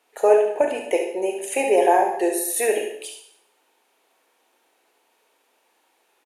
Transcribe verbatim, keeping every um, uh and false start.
École polytechnique fédérale de Zurich.